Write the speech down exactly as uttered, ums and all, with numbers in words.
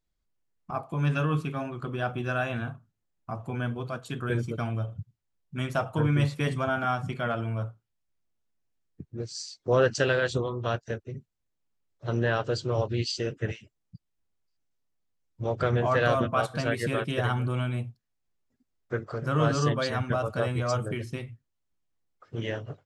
आपको मैं ज़रूर सिखाऊंगा, कभी आप इधर आए ना, आपको मैं बहुत अच्छी ड्राइंग बिल्कुल। सिखाऊंगा। मीन्स आपको भी मैं बिल्कुल। स्केच बनाना सिखा डालूंगा। बस, बहुत अच्छा लगा शुभम बात करके। हमने आपस में हॉबीज शेयर करी। मौका मिलते और तो रहा और अपन पास वापस टाइम भी आगे शेयर बात किया हम करेंगे। दोनों ने। बिल्कुल, ज़रूर पास ज़रूर टाइम भाई, शेयर हम किया, बात बहुत काफी करेंगे अच्छा और फिर लगा। से। या